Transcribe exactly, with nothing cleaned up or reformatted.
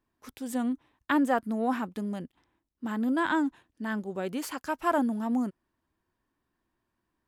कुथुजों आनजाद न'आव हाबदोंमोन, मानोना आं नांगौ बायदि साखाफारा नङामोन।